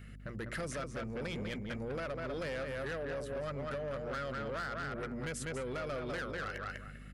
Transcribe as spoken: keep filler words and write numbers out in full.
And because I've been lenient and let him live, here was one going round riding with Miss Willella Learight.